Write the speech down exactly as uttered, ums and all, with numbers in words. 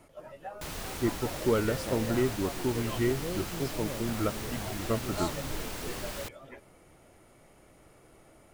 C'est pourquoi l'Assemblée doit corriger de fond en comble l'article vingt-deux.